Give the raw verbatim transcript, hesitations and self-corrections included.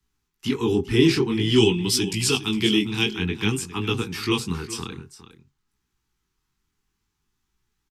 Die Europäische Union muss in dieser Angelegenheit eine ganz andere Entschlossenheit zeigen.